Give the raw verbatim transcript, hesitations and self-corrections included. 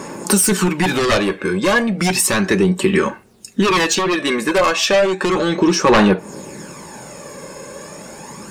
sıfır bir dolar yapıyor. Yani bir sente denk geliyor. Liraya çevirdiğimizde de aşağı yukarı on kuruş falan yapıyor.